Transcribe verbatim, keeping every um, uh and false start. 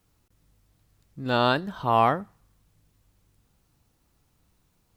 男孩